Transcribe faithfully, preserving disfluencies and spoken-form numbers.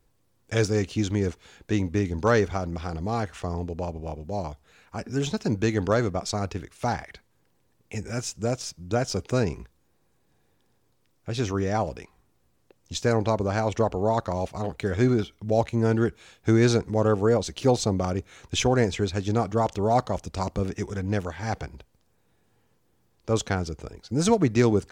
as they accuse me of being big and brave, hiding behind a microphone, blah, blah, blah, blah, blah, blah. I, there's nothing big and brave about scientific fact. And that's, that's, that's a thing. That's just reality. You stand on top of the house, drop a rock off. I don't care who is walking under it, who isn't, whatever else. It kills somebody. The short answer is, had you not dropped the rock off the top of it, it would have never happened. Those kinds of things. And this is what we deal with